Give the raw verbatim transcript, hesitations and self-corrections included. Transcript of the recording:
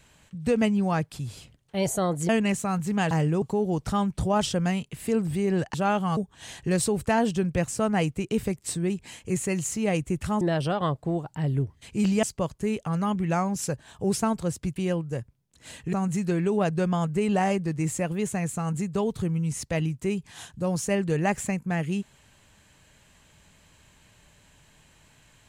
de Maniwaki. Incendie. Un incendie majeur à l'eau cours au trente-trois chemin Fieldville, majeur en cours. Le sauvetage d'une personne a été effectué et celle-ci a été trans... majeur en cours à l'eau. Il y a transporté en ambulance au centre Spitfield. L'incendie de l'eau a demandé l'aide des services incendies d'autres municipalités, dont celle de Lac-Sainte-Marie.